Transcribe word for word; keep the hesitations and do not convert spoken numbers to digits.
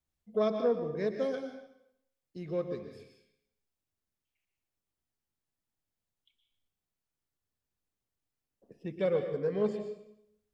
cuatro Gogeta y Gotenks. Sí, claro, tenemos